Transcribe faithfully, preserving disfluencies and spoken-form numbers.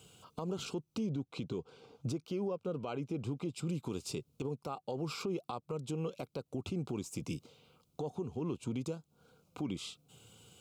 আমরা সত্যিই দুঃখিত যে কেউ আপনার বাড়িতে ঢুকে চুরি করেছে এবং তা অবশ্যই আপনার জন্য একটা কঠিন পরিস্থিতি। কখন হলো চুরিটা? পুলিশ: